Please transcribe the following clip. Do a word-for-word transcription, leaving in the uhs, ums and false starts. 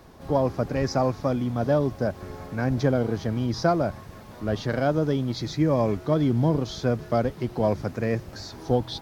Alfa tres Alfa Lima Delta, n'Àngela Regimí Sala. La xerrada d'iniciació al codi Morse per Eco Alfa tres Fox